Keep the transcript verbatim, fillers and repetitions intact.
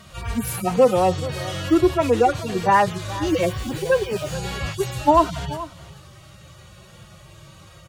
Saborosa. Tudo com a melhor qualidade e ética do planeta. Porra!